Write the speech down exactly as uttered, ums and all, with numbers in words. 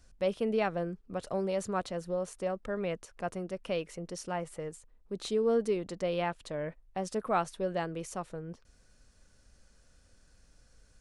Bake in the oven, but only as much as will still permit cutting the cakes into slices, which you will do the day after, as the crust will then be softened.